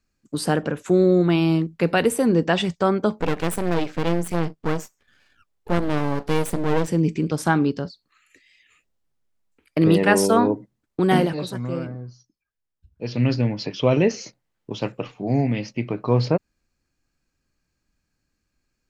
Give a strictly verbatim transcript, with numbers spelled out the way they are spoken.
usar perfume, que parecen detalles tontos, pero que hacen la diferencia después cuando te desenvuelves en distintos ámbitos. En mi caso, Pero una de las eso cosas que... no es, eso no es de homosexuales, usar perfumes, tipo de cosas.